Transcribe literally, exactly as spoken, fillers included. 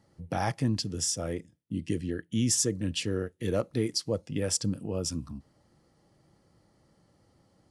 back into the site. You give your e-signature. It updates what the estimate was and